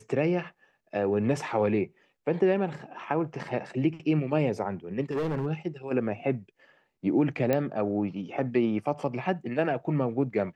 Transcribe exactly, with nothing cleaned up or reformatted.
مستريح آه، والناس حواليه. فانت دايما خ- حاول تخ- خليك ايه مميز عنده، ان انت دايما واحد هو لما يحب يقول كلام او يحب يفضفض لحد ان انا اكون موجود جنبه.